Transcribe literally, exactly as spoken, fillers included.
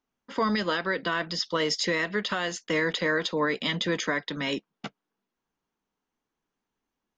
They perform elaborate dive displays to advertise their territory and to attract a mate.